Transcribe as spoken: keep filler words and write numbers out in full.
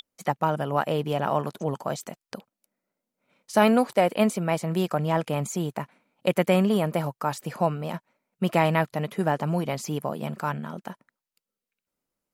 Sitä palvelua ei vielä ollut ulkoistettu. Sain nuhteet ensimmäisen viikon jälkeen siitä, että tein liian tehokkaasti hommia, mikä ei näyttänyt hyvältä muiden siivoojien kannalta.